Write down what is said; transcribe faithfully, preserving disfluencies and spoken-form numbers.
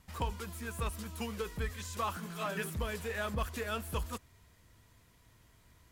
Kompensierst das mit hundert wirklich schwachen Reimen. Jetzt meinte er, macht er ernst, doch das